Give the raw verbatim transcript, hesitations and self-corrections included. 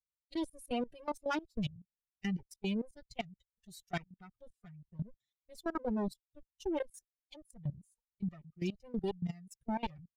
It is the same thing as lightning, and its famous attempt to strike Doctor Franklin is one of the most picturesque incidents in that great and good man's career.